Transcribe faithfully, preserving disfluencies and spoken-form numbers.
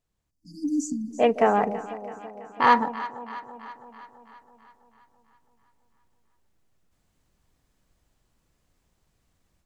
El caballo. Ajá.